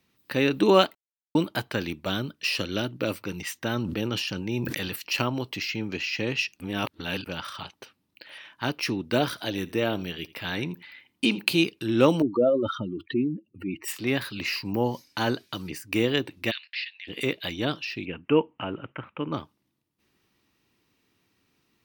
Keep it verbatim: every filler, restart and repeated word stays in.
כידוע, ארגון הטליבן שלט באפגניסטן בין השנים אלף תשע מאות תשעים ושש ועד ואחת, עד שהודח על ידי האמריקאים, אם כי לא מוגר לחלוטין, והצליח לשמור על המסגרת גם כשנראה היה שידו על התחתונה.